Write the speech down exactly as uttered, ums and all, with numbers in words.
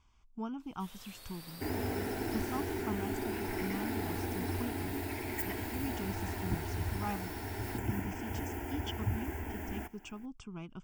One of the officers told me, "The thought of our master has commanded us to appoint you, that he rejoices in your safe arrival, and beseeches each of you to take the trouble to write a